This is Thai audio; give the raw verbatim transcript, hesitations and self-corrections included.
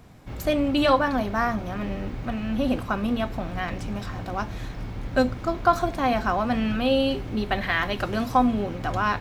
เส้นเบี้ยวบ้างอะไรบ้างเนี้ยมันมันให้เห็นความไม่เนียบของงานใช่ไหมคะแต่ว่าเออก็ก็เข้าใจอะค่ะว่ามันไม่มีปัญหาอะไรกับเรื่องข้อมูลแต่ว่า